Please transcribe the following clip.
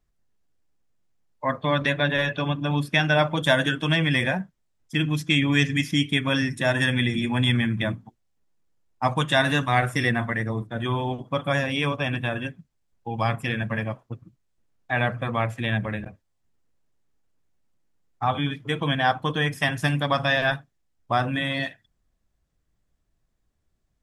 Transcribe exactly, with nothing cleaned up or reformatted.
और तो और देखा जाए तो मतलब उसके अंदर आपको चार्जर तो नहीं मिलेगा, सिर्फ उसके यूएसबी सी केबल चार्जर मिलेगी वन एम एम की आपको। आपको चार्जर बाहर से लेना पड़ेगा, उसका जो ऊपर का ये होता है ना चार्जर, वो बाहर से लेना पड़ेगा आपको। एडाप्टर बाहर से लेना पड़ेगा। आप भी देखो, मैंने आपको तो एक सैमसंग का बताया, बाद में।